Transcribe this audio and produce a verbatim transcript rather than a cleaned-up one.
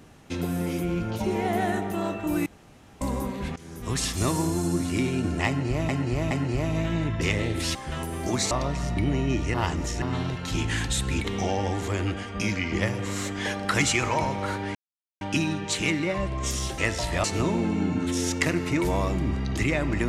Уснули на небе усосные ранцаки, спит овен и лев, козерог и телец, звезднул скорпион, дремлют.